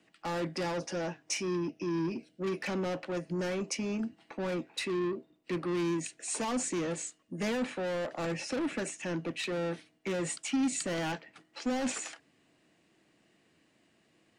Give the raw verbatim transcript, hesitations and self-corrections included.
our delta T E, we come up with nineteen point two degrees Celsius. Therefore, our surface temperature is T SAT plus